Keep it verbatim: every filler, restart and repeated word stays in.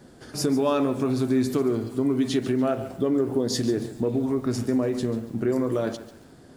Sâmboanu, profesor de istorie, domnul viceprimar, domnilor consilieri, mă bucur că suntem aici împreună la